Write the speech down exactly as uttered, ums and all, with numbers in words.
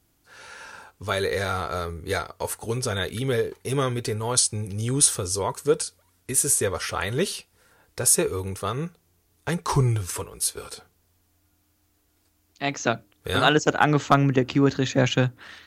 weil er ähm, ja aufgrund seiner E-Mail immer mit den neuesten News versorgt wird, ist es sehr wahrscheinlich, dass er irgendwann ein Kunde von uns wird. Exakt. Ja? Und alles hat angefangen mit der Keyword-Recherche